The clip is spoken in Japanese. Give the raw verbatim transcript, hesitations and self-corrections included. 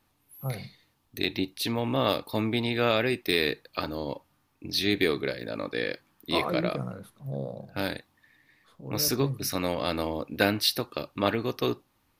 はい。で、立地もまあ、コンビニが歩いて、あの、じゅうびょうぐらいなので、家ああ、いいじゃから。ないですか。おー、はい。それもうすごは便利。くその、あの、団地とか、丸ごと